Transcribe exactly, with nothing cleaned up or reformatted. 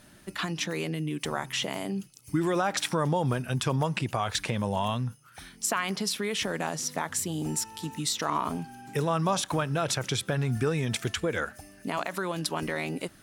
the country in a new direction. We relaxed for a moment until monkeypox came along. Scientists reassured us vaccines keep you strong. Elon Musk went nuts after spending billions for Twitter. Now everyone's wondering if